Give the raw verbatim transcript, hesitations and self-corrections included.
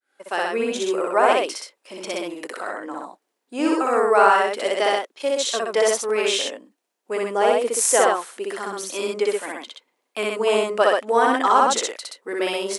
If I read you aright, continued the cardinal, you are arrived at that pitch of desperation when life itself becomes indifferent, and when but one object remains